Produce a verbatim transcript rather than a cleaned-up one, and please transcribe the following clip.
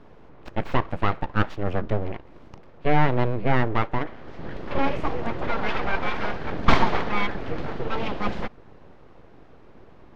accept the fact that actioners are doing it. Yeah, and then, yeah, about that.